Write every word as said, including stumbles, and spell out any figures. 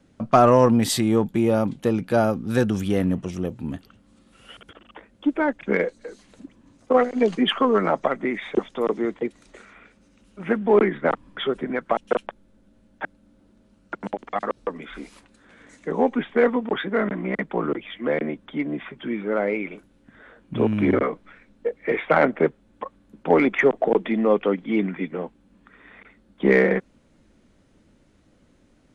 παρόρμηση η οποία τελικά δεν του βγαίνει όπως βλέπουμε? Κοιτάξτε, τώρα είναι δύσκολο να απαντήσεις αυτό, διότι δεν μπορείς να πεις ότι είναι παρόρμηση. Εγώ πιστεύω πως ήταν μια υπολογισμένη κίνηση του Ισραήλ, το mm. οποίο αισθάνεται πολύ πιο κοντινό το κίνδυνο, και